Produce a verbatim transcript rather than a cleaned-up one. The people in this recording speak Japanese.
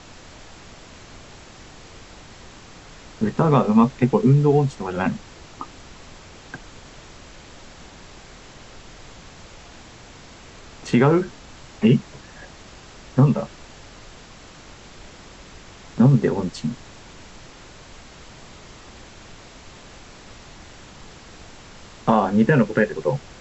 歌がうまく、結構運動音痴とかじゃないの？違う？えなんだ？なんで音痴？ああ、似たような答えってこと？